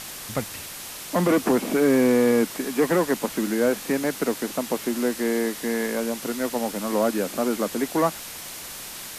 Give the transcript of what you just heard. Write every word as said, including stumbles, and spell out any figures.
Aparte. Hombre, pues eh, yo creo que posibilidades tiene, pero que es tan posible que, que haya un premio como que no lo haya, ¿sabes? La película